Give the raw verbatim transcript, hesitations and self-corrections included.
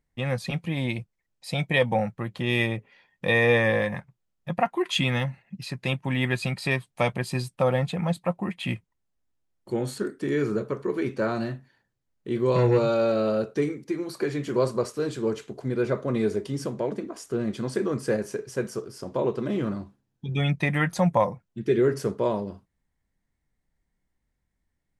Pina sempre, sempre é bom, porque é, é para curtir, né? Esse tempo livre assim que você vai para esse restaurante é mais para curtir. Com certeza, dá para aproveitar, né? Igual, Uhum. ah, tem, tem uns que a gente gosta bastante, igual tipo comida japonesa. Aqui em São Paulo tem bastante. Não sei de onde você é. Você você é de São São Paulo também ou não? Do interior de São Paulo. Interior de São Paulo?